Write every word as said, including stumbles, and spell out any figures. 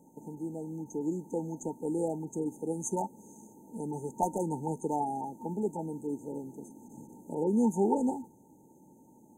Argentina hay mucho grito, mucha pelea, mucha diferencia, eh, nos destaca y nos muestra completamente diferentes. La reunión fue buena,